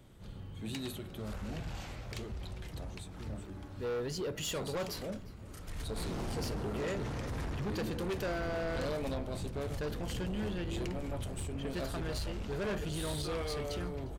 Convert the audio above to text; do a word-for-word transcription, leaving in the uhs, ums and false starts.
Fusil destructeur, non euh, Putain, je sais plus où on fait. Bah vas-y, appuie sur ça, droite. Ça c'est... Ça c'est ok. Du coup t'as fait tomber ta... Ouais, mon arme principale. Ta tronçonneuse, elle est où? J'ai même ma tronçonneuse. J'ai peut-être ramassé. Mais voilà le fusil lance, c'est le tien.